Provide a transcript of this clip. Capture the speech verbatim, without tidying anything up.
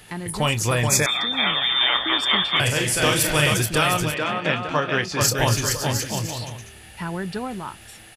And Queensland South. Those plans are done and progress is on. Power door locks.